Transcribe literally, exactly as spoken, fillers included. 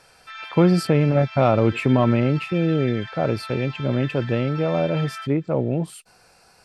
Que coisa isso aí, né, cara? Ultimamente, cara, isso aí antigamente a dengue ela era restrita a alguns